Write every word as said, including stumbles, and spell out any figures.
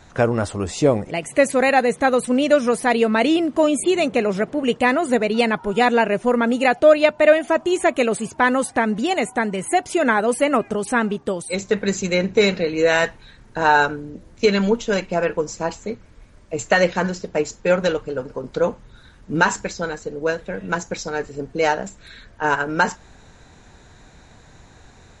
buscar una solución. La ex tesorera de Estados Unidos, Rosario Marín, coincide en que los republicanos deberían apoyar la reforma migratoria, pero enfatiza que los hispanos también están decepcionados en otros ámbitos. Este presidente en realidad um, tiene mucho de qué avergonzarse. Está dejando este país peor de lo que lo encontró. Más personas en welfare, más personas desempleadas, uh, más